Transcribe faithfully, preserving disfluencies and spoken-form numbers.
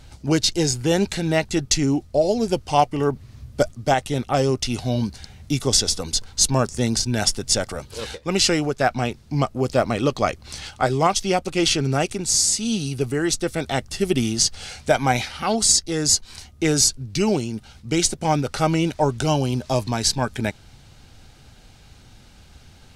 which is then connected to all of the popular back-end IoT home ecosystems, SmartThings, Nest, et cetera. Okay. Let me show you what that might what that might look like. I launched the application and I can see the various different activities that my house is is doing based upon the coming or going of my Smart Connect.